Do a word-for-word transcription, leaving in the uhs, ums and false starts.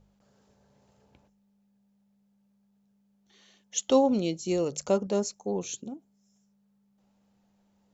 что мне делать когда скучно